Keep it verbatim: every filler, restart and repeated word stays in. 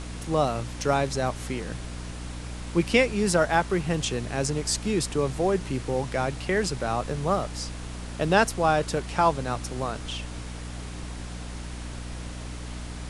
Love drives out fear. We can't use our apprehension as an excuse to avoid people God cares about and loves. And that's why I took Calvin out to lunch.